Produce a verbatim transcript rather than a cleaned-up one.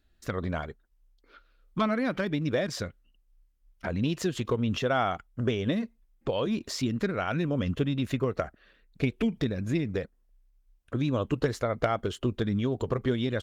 straordinario. Ma la realtà è ben diversa. All'inizio si comincerà bene, poi si entrerà nel momento di difficoltà che tutte le aziende vivono, tutte le start-up, tutte le new, proprio ieri